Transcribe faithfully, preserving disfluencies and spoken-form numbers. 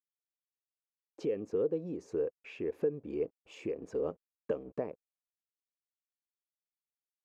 拣择的意思是分别、选择、等待。